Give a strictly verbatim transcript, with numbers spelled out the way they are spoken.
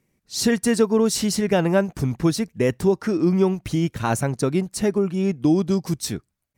실제적으로 시실 가능한 분포식 네트워크 응용 비가상적인 채굴기의 노드 구축.